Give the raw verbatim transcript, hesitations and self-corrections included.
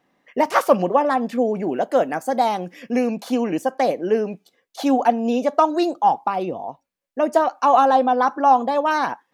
และถ้าสมมุติว่ารันทรูอยู่แล้วเกิดนักแสดงลืมคิวหรือสเตจลืมคิวอันนี้จะต้องวิ่งออกไปหรอเราจะเอาอะไรมารับรองได้ว่า